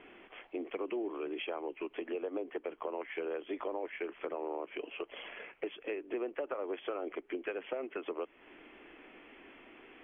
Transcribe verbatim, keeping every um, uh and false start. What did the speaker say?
introdurre, diciamo, tutti gli elementi per conoscere, riconoscere il fenomeno mafioso. È, è diventata la questione anche più interessante, soprattutto